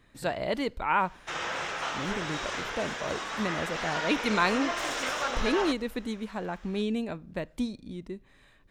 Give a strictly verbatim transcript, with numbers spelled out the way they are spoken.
så er det bare nogen, der løber efter en bold. Men altså, der er rigtig mange penge i det, fordi vi har lagt mening og værdi i det.